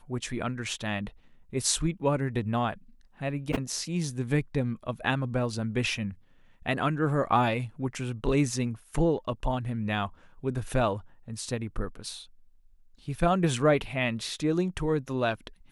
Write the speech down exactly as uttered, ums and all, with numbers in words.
which we understand, is Sweetwater did not, had again seized the victim of Amabel's ambition, and under her eye, which was blazing full upon him now with a fell and steady purpose, he found his right hand stealing toward the left